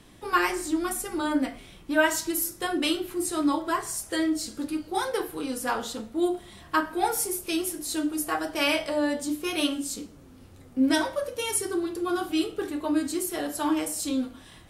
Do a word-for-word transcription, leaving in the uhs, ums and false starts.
mais de uma semana. E eu acho que isso também funcionou bastante, porque quando eu fui usar o shampoo, a consistência do shampoo estava até uh, diferente. Não porque tenha sido muito monovinho, porque como eu disse, era só um restinho